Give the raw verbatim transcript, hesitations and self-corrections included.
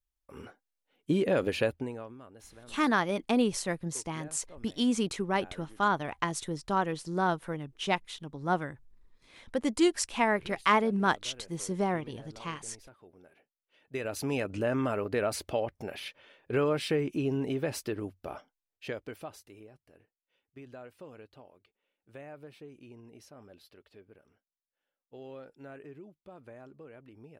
Cannot in any circumstance be easy to write to a father as to his daughter's love for an objectionable lover. But the Duke's character added much to the severity of the task. Deras medlemmar och deras partners rör sig in i Västeuropa, köper fastigheter, bildar företag, väver sig in i samhällsstrukturen. Och när Europa väl börjar bli medlemmar